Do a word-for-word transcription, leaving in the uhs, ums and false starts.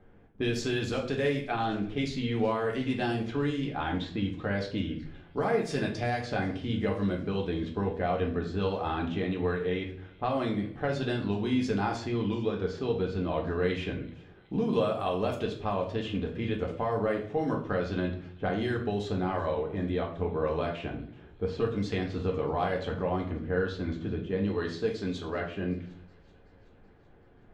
This is Up to Date on K C U R eighty-nine point three. I'm Steve Kraske. Riots and attacks on key government buildings broke out in Brazil on January eighth following President Luiz Inácio Lula da Silva's inauguration. Lula, a leftist politician, defeated the far-right former president Jair Bolsonaro in the October election. The circumstances of the riots are drawing comparisons to the January sixth insurrection